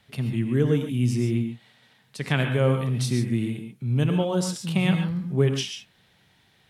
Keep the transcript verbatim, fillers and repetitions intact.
It can be really easy to kind of go into the minimalist camp, which